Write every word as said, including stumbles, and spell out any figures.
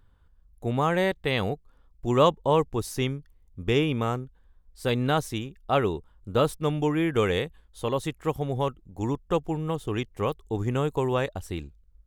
কুমাৰে তেওঁক পুৰব ঔৰ পশ্চিম, বে-ইমান, সন্ন্যাসী আৰু দস নম্বৰীৰ দৰে চলচ্চিত্ৰসমূহত গুৰুত্বপূৰ্ণ চৰিত্ৰত অভিনয় কৰোৱাই আছিল।